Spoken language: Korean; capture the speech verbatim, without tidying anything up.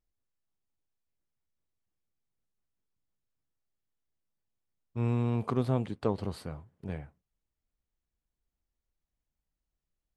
음, 그런 사람도 있다고 들었어요. 네.